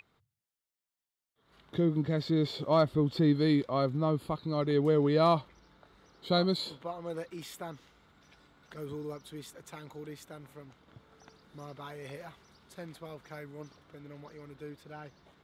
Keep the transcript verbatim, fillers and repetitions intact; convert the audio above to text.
Kugan Cassius, I F L T V. I have no fucking idea where we are. Seamus? The bottom of the East Stand. Goes all the way up to East, a town called East Stand from Marbella here. ten, twelve K run, depending on what you want to do today.